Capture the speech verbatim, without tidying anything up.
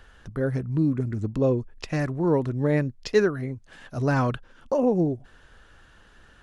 The bear had moved under the blow. Tad whirled and ran, tittering aloud. "Oh!"